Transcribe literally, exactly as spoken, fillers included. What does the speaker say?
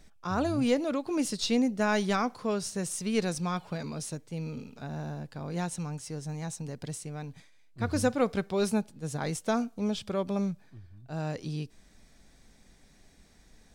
Ali u jednu ruku mi se čini da jako se svi razmahujemo sa tim, uh, kao ja sam anksiozan, ja sam depresivan. Kako uh-huh. zapravo prepoznat da zaista imaš problem uh, i